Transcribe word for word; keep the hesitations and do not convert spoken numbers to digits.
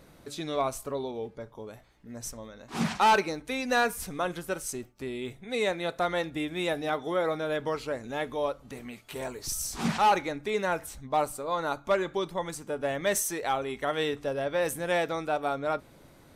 Većinu vas trollovo u pekove, ne samo mene. Argentinac, Manchester City. Nije ni Otamendi, nije ni Aguero, ne daj Bože, nego Demichelis. Argentinac, Barcelona. Prvi put pomislite da je Messi, ali kad vidite da je vezni red, onda vam rad...